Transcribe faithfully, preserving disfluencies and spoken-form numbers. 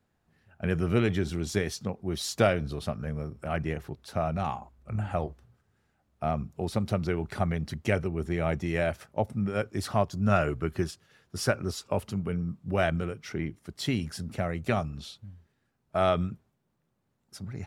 And if the villagers resist, not with stones or something, the I D F will turn up and help. Um, or sometimes they will come in together with the I D F. Often it's hard to know because the settlers often wear military fatigues and carry guns. Mm. Um, somebody